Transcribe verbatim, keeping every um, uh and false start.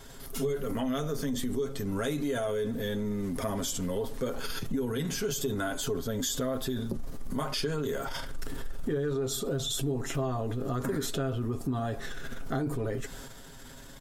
worked, among other things, you've worked in radio in, in Palmerston North, but your interest in that sort of thing started much earlier. Yeah, as a, as a small child, I think it started with my uncle, actually.